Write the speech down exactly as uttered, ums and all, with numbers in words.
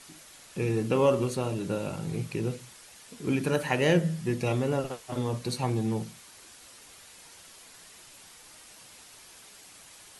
إيه ده برضه سهل ده يعني كده. قول لي ثلاث حاجات بتعملها لما بتصحى من النوم.